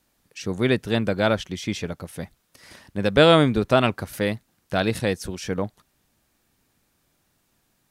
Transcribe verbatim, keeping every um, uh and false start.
שהוביל את טרנד הגל השלישי של הקפה. נדבר היום עם דותן על קפה, תהליך הייצור שלו,